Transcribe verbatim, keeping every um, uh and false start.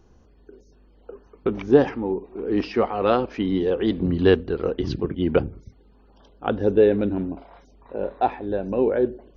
زحموا الشعراء في عيد ميلاد الرئيس بورقيبة، عاد هدايا منهم أحلى موعد